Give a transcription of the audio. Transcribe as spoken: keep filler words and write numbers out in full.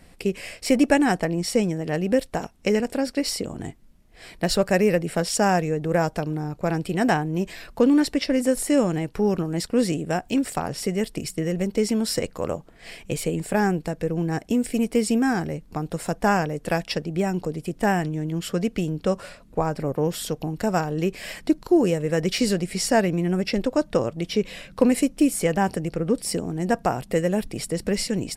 si è dipanata all'insegna della libertà e della trasgressione. La sua carriera di falsario è durata una quarantina d'anni, con una specializzazione, pur non esclusiva, in falsi di artisti del ventesimo secolo, e si è infranta per una infinitesimale quanto fatale traccia di bianco di titanio in un suo dipinto, quadro rosso con cavalli, di cui aveva deciso di fissare il millenovecentoquattordici come fittizia data di produzione da parte dell'artista espressionista.